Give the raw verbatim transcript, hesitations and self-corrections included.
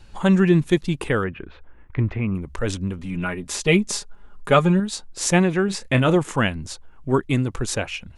one hundred fifty carriages containing the President of the United States, governors, senators, and other friends were in the procession.